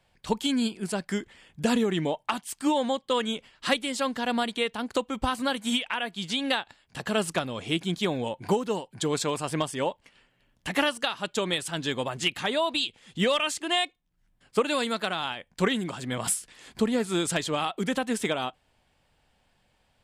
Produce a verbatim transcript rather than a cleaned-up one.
時にうざく、誰よりも熱くをモットーに、ハイテンション絡まり系タンクトップパーソナリティ荒木仁が、宝塚の平均気温をごど上昇させますよ。宝塚はち丁目さんじゅうご番地火曜日、よろしくね。それでは今からトレーニング始めます。とりあえず最初は腕立て伏せから、